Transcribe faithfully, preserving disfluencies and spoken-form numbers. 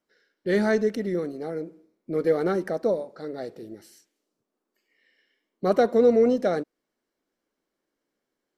礼拝できるようになるのではないかと考えています。またこのモニターに